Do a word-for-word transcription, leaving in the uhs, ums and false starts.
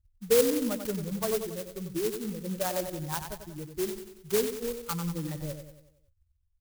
டெல்லி மற்றும் மும்பையை இணைக்கும் தேசிய நெடுஞ்சாலை எண் நாற்பத்தி எட்டில் ஜெய்ப்பூர் அமைந்துள்ளது.